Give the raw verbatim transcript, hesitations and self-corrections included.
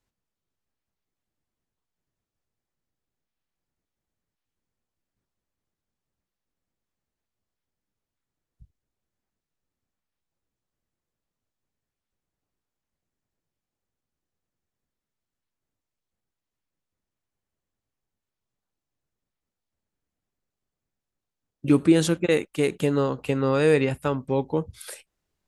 Yo pienso que, que, que no, que no deberías tampoco.